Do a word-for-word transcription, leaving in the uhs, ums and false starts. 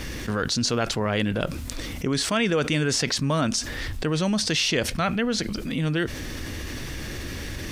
introverts, and so that's where I ended up. It was funny though. At the end of the six months, there was almost a shift. Not there was, you know, there.